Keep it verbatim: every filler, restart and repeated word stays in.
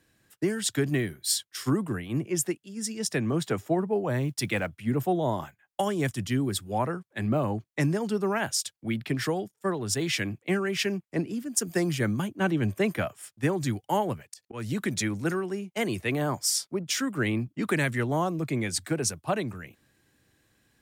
There's good news. TruGreen is the easiest and most affordable way to get a beautiful lawn. All you have to do is water and mow, and they'll do the rest. Weed control, fertilization, aeration, and even some things you might not even think of. They'll do all of it, while you can do literally anything else. With TruGreen, you can have your lawn looking as good as a putting green.